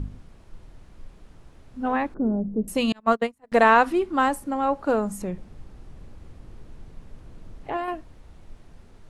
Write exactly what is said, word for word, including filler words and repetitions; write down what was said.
Não é câncer. Sim, é uma doença grave, mas não é o câncer. É,